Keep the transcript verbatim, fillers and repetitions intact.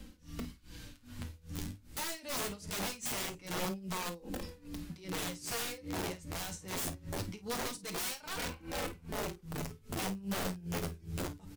Padre de los que dicen que el mundo tiene sed y hasta hace dibujos de guerra. Mm,